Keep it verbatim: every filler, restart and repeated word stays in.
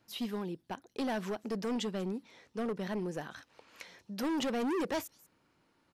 suivant les pas et la voix de Don Giovanni dans l'opéra de Mozart. Don Giovanni n'est pas